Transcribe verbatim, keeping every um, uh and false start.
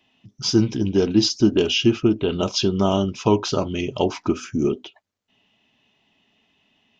sind in der Liste der Schiffe der Nationalen Volksarmee aufgeführt.